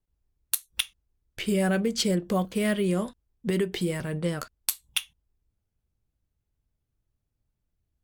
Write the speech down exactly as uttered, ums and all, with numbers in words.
Pyerabicel pok ki aryo bedo pyera dek.